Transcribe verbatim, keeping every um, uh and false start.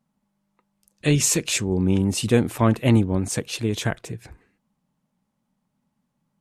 Asexual means you don't find anyone sexually attractive.